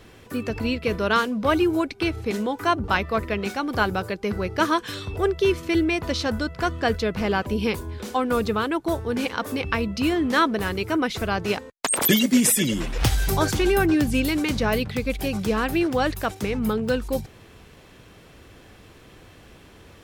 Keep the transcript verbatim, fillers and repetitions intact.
अपनी तकरीर के दौरान बॉलीवुड के फिल्मों का बायकॉट करने का मुतालबा करते हुए कहा, उनकी फिल्में तशद्दुद का कल्चर फैलाती हैं और नौजवानों को उन्हें अपने आइडियल ना बनाने का मशवरा दिया। बीबीसी ऑस्ट्रेलिया और न्यूजीलैंड में जारी क्रिकेट के ग्यारहवीं वर्ल्ड कप में मंगल को